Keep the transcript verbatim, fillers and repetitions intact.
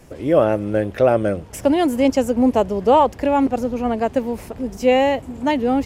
Joannę Klamę. Skanując zdjęcia Zygmunta Dudo, odkryłam bardzo dużo negatywów, gdzie znajdują